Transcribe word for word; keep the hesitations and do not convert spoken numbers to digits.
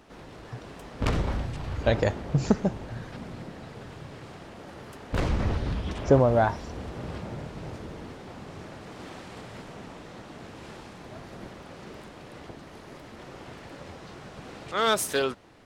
Danke. Feel my wrath. Ah, still